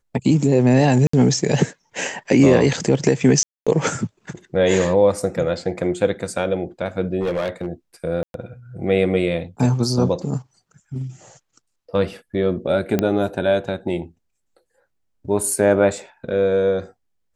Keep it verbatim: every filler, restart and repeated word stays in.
اكيد لا، ما يعني لازم ميسي. اي اي اه اختيار تلاقي فيه ميسي. ايوه، هو اصلا كان عشان كان مشارك كاس عالم وبتاع، فالدنيا معاه كانت آه، مية مية يعني، ايوه كانت بالظبط مظبطة. آه. طيب يبقى كده انا تلاتة اتنين. بص يا باشا، آه